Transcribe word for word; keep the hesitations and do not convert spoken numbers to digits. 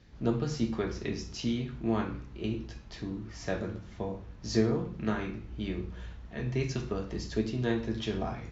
number sequence is T one eight two seven four zero nine U and date of birth is twenty ninth of July